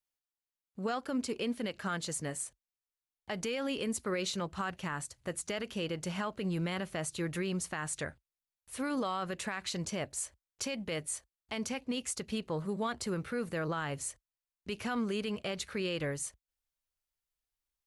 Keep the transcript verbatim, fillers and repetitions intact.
Welcome to Infinite Consciousness, a daily inspirational podcast that's dedicated to helping you manifest your dreams faster. Through law of attraction tips, tidbits, and techniques to people who want to improve their lives. Become leading edge creators.